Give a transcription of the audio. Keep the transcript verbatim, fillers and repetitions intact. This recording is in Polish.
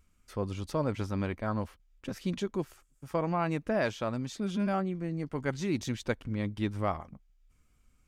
odrzucony przez Amerykanów, przez Chińczyków formalnie też, ale myślę, że oni by nie pogardzili czymś takim jak G dwa.